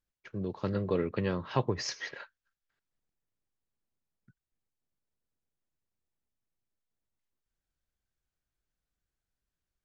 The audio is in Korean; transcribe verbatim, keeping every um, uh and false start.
정도 가는 거를 그냥 하고 있습니다.